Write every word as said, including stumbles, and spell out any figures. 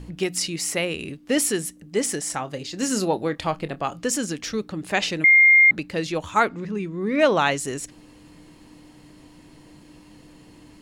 gets you saved. This is this is salvation. This is what we're talking about. This is a true confession, because your heart really realizes